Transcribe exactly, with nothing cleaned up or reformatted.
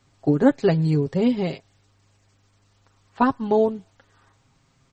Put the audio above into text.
của rất là nhiều thế hệ. Pháp môn